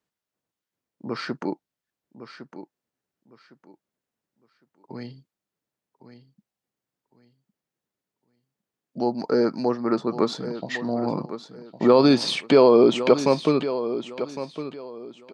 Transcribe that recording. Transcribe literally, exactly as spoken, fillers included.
Bah, je sais pas. Bah, je sais pas. Bah, je sais pas. Bah, je sais pas. Oui, oui, oui, oui. Bon, m eh, moi je me laisserai Bon, passer, hein, eh, moi je me franchement, laisserai heu, passer, hein, regardez, c'est franchement, super, heu, heu, super regardez, c'est sympa notre super, heu, super sympa notre